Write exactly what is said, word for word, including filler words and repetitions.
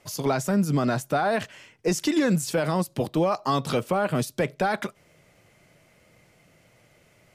sur la scène du monastère. Est-ce qu'il y a une différence pour toi entre faire un spectacle